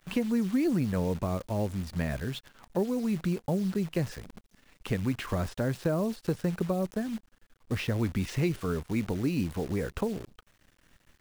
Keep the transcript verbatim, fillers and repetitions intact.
Can we really know about all these matters, or will we be only guessing? Can we trust ourselves to think about them, or shall we be safer if we believe what we are told?